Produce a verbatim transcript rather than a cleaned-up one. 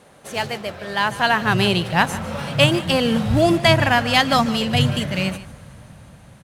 Desde Plaza Las Américas en el Junte Radial dos mil veintitrés.